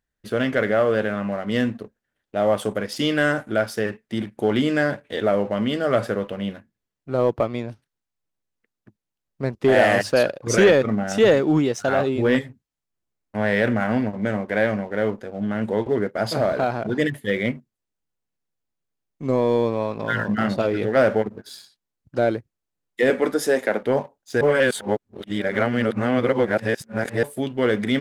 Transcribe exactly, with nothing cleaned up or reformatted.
Son encargados del enamoramiento: la vasopresina, la acetilcolina, eh, la dopamina o la serotonina. La dopamina. Mentira, o Eso sea, es sí correcto, es, sí hermano. es, uy, esa la Ah, adivino. pues. No, eh, hermano, no, hombre, no creo, no creo. Usted es un man coco, ¿qué pasa, vale? ¿Tú tienes fe, qué? No, no, no, Bueno, no, no hermano, te sabía. toca deportes. Dale. ¿Qué deporte se descartó? Se fue eso. Y la gran mayoría, no, otro porque es fútbol, esgrima